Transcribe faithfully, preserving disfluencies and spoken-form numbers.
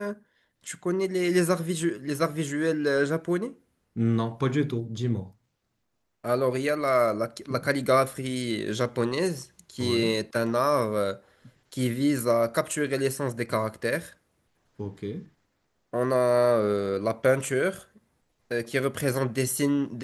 tu connais les, les arts visu- les arts visuels euh, japonais? Non, pas du tout, dis-moi. Alors, il y a la, la, la calligraphie japonaise, qui Ouais, est un art euh, qui vise à capturer l'essence des caractères. ok. On a euh, la peinture, euh, qui représente des signes,